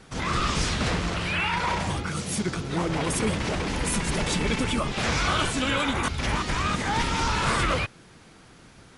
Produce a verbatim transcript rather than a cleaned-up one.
爆発するかのように遅い。そして消えるときは嵐のように。